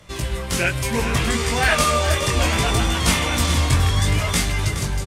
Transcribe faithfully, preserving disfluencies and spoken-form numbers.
That's bulletproof glass.